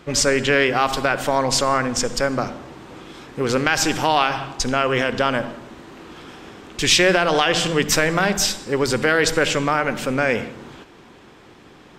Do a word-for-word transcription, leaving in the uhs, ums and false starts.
C G after that final siren in September. It was a massive high to know we had done it. To share that elation with teammates, it was a very special moment for me.